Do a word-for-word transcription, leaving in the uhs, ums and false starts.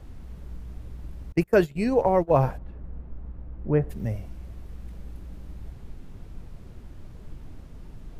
Because you are what? With me.